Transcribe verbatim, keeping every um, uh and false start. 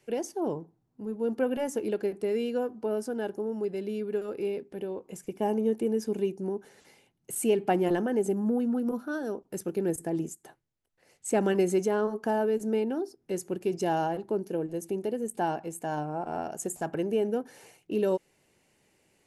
Progreso, muy buen progreso. Y lo que te digo, puedo sonar como muy de libro, eh, pero es que cada niño tiene su ritmo. Si el pañal amanece muy, muy mojado, es porque no está lista. Si amanece ya cada vez menos, es porque ya el control de esfínteres está, está, se está aprendiendo